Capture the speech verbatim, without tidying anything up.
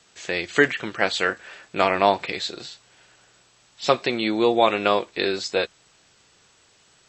with a fridge compressor, not in all cases. Something you will want to note is that